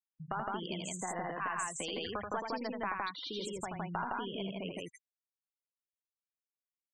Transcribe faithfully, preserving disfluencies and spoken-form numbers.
Buffy instead of as Faith, reflecting the fact she is playing Buffy in Faith's